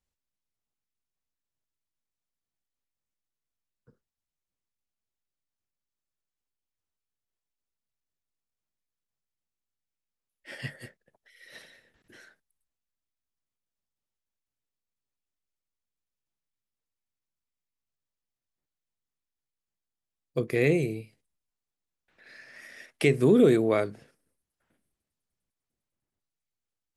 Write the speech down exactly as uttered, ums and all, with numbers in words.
Ok. Qué duro igual.